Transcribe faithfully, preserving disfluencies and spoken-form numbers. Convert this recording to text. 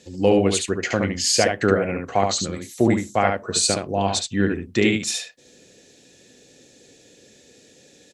lowest returning sector at an approximately forty-five percent loss year to date.